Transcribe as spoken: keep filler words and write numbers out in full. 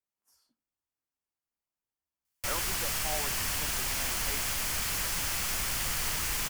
I don't think that Paul is simply saying, hey,